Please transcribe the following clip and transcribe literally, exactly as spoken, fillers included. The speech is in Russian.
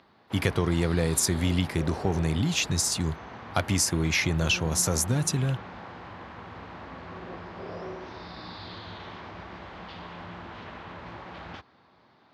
и который является великой духовной личностью, описывающей нашего Создателя,